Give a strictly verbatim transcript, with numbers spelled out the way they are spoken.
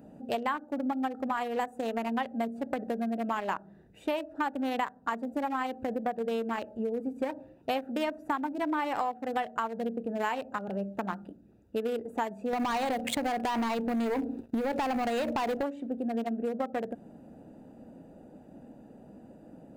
എല്ലാ കുടുംബങ്ങൾക്കുമായുള്ള സേവനങ്ങൾ മെച്ചപ്പെടുത്തുന്നതിനുമുള്ള ഷെയ്ഖ് ഫാത്തിമയുടെ അചഞ്ചലമായ പ്രതിബദ്ധതയുമായി യോജിച്ച് എഫ് ഡി എഫ് സമഗ്രമായ ഓഫറുകൾ അവതരിപ്പിക്കുന്നതായി അവർ വ്യക്തമാക്കി. ഇവയിൽ സജീവമായ രക്ഷകർത്താ നൈപുണ്യവും യുവതലമുറയെ പരിപോഷിപ്പിക്കുന്നതിനും രൂപപ്പെടുത്തും